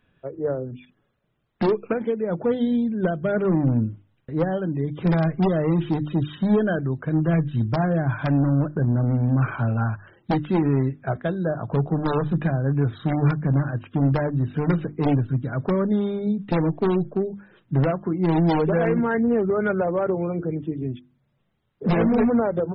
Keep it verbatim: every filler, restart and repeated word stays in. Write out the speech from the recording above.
To ranka dai akwai labarin yaron da ya kira iyayen shi ya ce shi yana dokan daji baya hannun waɗannan mahara, ya ce akalla akwai kuma wasu tare da su haka nan a cikin daji sun rasa inda suke. Akwai wani taimako ko da za ku iya yi wajen? Da ai ma ni yanzu wannan labarin wurin ka nake jin shi. Muna da